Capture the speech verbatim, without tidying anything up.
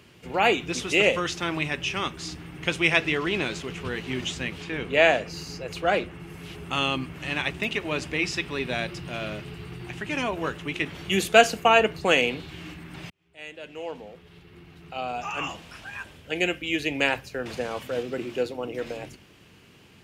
Right. This was did. the first time we had chunks because we had the arenas, which were a huge thing too. Yes, that's right. Um, and I think it was basically that uh, I forget how it worked. We could you specified a plane and a normal. Uh, oh, I'm, crap. I'm going to be using math terms now for everybody who doesn't want to hear math.